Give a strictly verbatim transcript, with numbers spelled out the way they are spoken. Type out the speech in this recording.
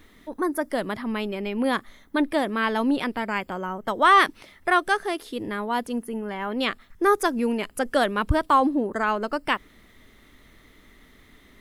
มันจะเกิดมาทำไมเนี่ยในเมื่อมันเกิดมาแล้วมีอันตรายต่อเราแต่ว่าเราก็เคยคิดนะว่าจริงๆแล้วเนี่ยนอกจากยุงเนี่ยจะเกิดมาเพื่อตอมหูเราแล้วก็กัด